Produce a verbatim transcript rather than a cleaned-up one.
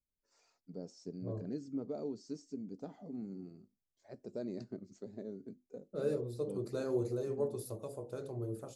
بس اه الميكانيزم بقى والسيستم بتاعهم في حتة تانية. فاهم انت؟ ايوه بالظبط، ف- وتلاقي وتلاقي برضه الثقافه بتاعتهم ما ينفعش